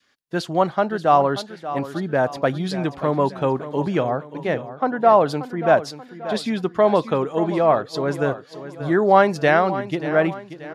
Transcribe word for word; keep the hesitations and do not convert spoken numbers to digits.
this one hundred dollars in free bets by using the promo code O B R. Again, one hundred dollars in free bets. Just use the promo code O B R. So as the year winds down, you're getting ready